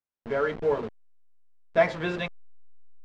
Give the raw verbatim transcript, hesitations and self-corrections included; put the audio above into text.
very poorly. Thanks for visiting.